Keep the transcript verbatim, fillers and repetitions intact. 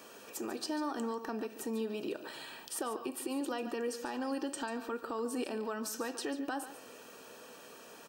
to my channel and welcome back to a new video. So it seems like there is finally the time for cozy and warm sweatshirts, but